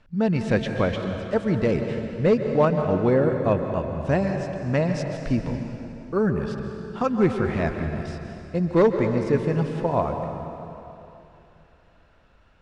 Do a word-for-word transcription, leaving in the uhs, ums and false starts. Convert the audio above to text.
Many such questions every day make one aware of a vast mass of people, earnest, hungry for happiness, and groping as if in a fog.